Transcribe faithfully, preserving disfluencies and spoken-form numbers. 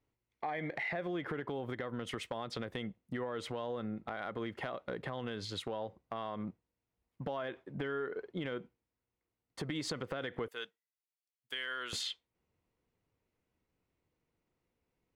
I'm heavily critical of the government's response, and I think you are as well, and I, I believe Cal- Kellen is as well. Um, but there, you know, to be sympathetic with it, there's